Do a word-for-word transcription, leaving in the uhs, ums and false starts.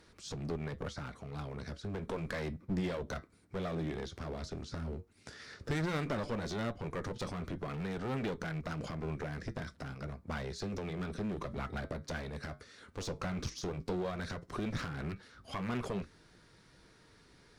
สมดุลในประสาทของเรานะครับซึ่งเป็นกลไกเดียวกับเวลาเราอยู่ในสภาวะซึมเศร้าทีนี้ฉะนั้นแต่ละคนอาจจะได้รับผลกระทบจากความผิดหวังในเรื่องเดียวกันตามความรุนแรงที่แตกต่างกันออกไปซึ่งตรงนี้มันขึ้นอยู่กับหลากหลายปัจจัยนะครับประสบการณ์ส่วนตัวนะครับพื้นฐานความมั่นคง